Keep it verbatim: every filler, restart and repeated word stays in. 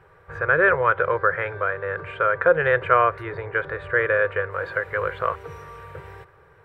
And I didn't want it to overhang by an inch, so I cut an inch off using just a straight edge and my circular saw.